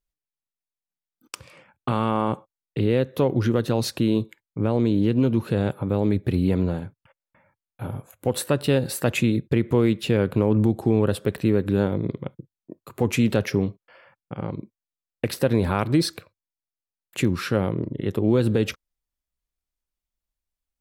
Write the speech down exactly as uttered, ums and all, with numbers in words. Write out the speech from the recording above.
A je to užívateľsky veľmi jednoduché a veľmi príjemné. V podstate stačí pripojiť k notebooku, respektíve k, k počítaču externý harddisk, či už je to ú es bé